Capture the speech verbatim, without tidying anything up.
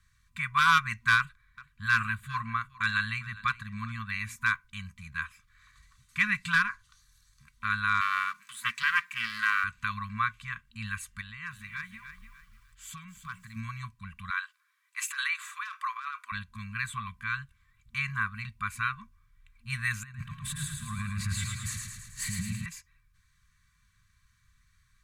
que va a vetar la reforma a la ley de patrimonio de esta entidad. ¿Qué declara? A la, pues declara que la tauromaquia y las peleas de gallo son patrimonio cultural. Esta ley fue aprobada por el Congreso local en abril pasado y desde entonces organizaciones civiles